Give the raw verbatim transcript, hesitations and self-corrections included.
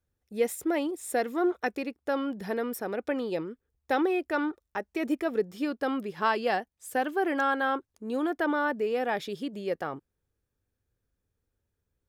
यस्मै सर्वम् अतिरिक्तं धनं समर्पणीयं तम् एकम् अत्यधिकवृद्धियुतं विहाय सर्व ऋणानां न्यूनतमा देयराशिः दीयताम्।